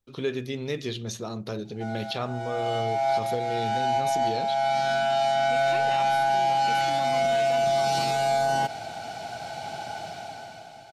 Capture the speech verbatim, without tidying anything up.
Kule dediğin nedir mesela Antalya'da? Bir mekan mı? Kafe mi? Ne, nasıl bir yer? Bir kale aslında. Eski zamanlardan kalma.